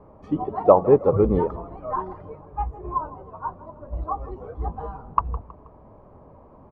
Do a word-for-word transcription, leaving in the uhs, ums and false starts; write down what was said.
Tardait à venir.